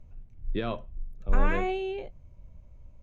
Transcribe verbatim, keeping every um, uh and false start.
Yo. I, I